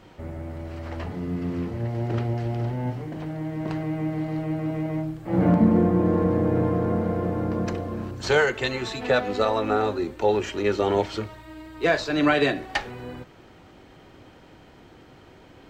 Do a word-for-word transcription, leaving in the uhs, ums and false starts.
Sir, can you see Captain Zala now, the Polish liaison officer? Yes, send him right in.